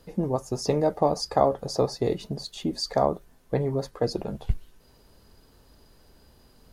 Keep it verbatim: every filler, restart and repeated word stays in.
Clayton was the Singapore Scout Association's Chief Scout when he was president.